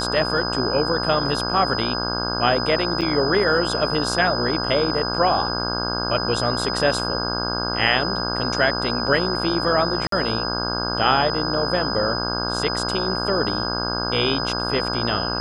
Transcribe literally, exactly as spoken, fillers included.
best effort to overcome his poverty by getting the arrears of his salary paid at Prague, but was unsuccessful, and, contracting brain fever on the journey, died in November sixteen thirty, aged fifty-nine.